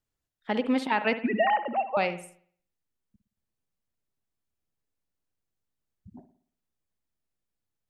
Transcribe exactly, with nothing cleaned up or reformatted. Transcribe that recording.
خليك ماشي على الريتم ده كويس.